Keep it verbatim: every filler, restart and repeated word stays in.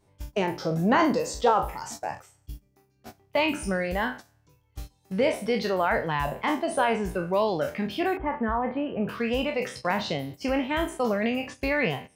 and tremendous job prospects. Thanks, Marina. This digital art lab emphasizes the role of computer technology in creative expression to enhance the learning experience.